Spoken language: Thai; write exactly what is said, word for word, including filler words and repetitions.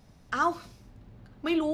เอ้าไม่รู้